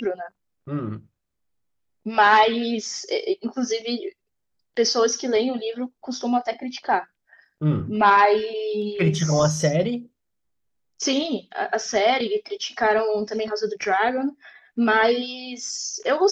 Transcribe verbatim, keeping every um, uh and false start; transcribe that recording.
né? Hum. Mas, inclusive, pessoas que leem o livro costumam até criticar. Hum. Mas... Criticam a série? Sim, a, a série, criticaram também House of the Dragon, mas eu